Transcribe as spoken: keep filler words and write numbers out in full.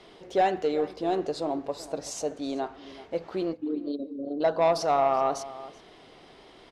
Effettivamente io ultimamente sono un po' stressatina e quindi la cosa